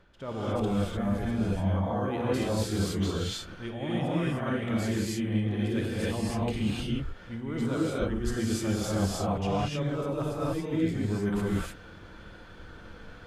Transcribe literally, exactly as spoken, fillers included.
Double F found already else viewers. The only thing I can see is that they can keep viewers that previously decided to stop watching because they were recruited.